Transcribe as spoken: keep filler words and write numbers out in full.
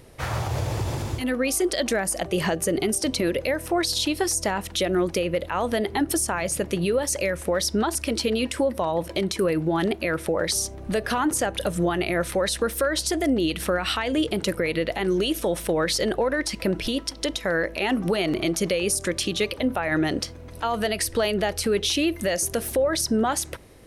In a recent address at the Hudson Institute, Air Force Chief of Staff General David Alvin emphasized that the U S Air Force must continue to evolve into a One Air Force. The concept of One Air Force refers to the need for a highly integrated and lethal force in order to compete, deter, and win in today's strategic environment. Alvin explained that to achieve this, the force must